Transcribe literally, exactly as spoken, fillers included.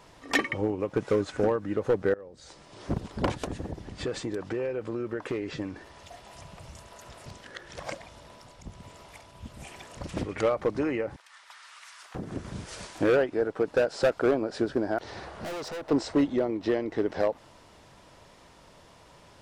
Oh, look at those four beautiful barrels. Just need a bit of lubrication. A little drop will do ya. Alright, gotta put that sucker in. Let's see what's gonna happen. I was hoping sweet young Jen could have helped